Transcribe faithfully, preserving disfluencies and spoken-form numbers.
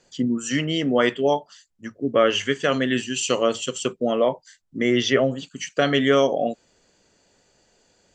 qui nous unit, moi et toi. Du coup, bah, je vais fermer les yeux sur, euh, sur ce point-là, mais j'ai envie que tu t'améliores